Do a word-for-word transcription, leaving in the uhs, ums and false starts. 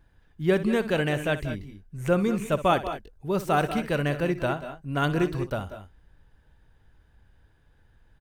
यज्ञ करण्यासाठी जमीन सपाट व सारखी करण्याकरिता नांगरीत होता.